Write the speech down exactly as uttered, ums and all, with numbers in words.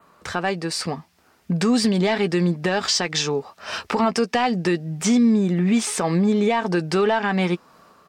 Travail de soins. douze milliards et demi d'heures chaque jour, pour un total de dix mille huit cents milliards de dollars américains.